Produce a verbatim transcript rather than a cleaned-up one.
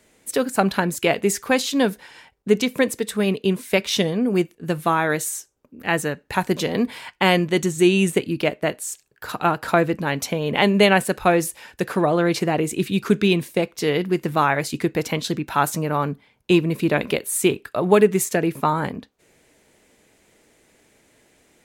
Still sometimes get this question of the difference between infection with the virus as a pathogen and the disease that you get that's uh, COVID nineteen. And then I suppose the corollary to that is if you could be infected with the virus, you could potentially be passing it on even if you don't get sick. What did this study find?